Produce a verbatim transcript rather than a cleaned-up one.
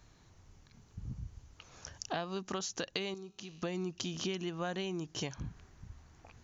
а вы просто эники беники ели вареники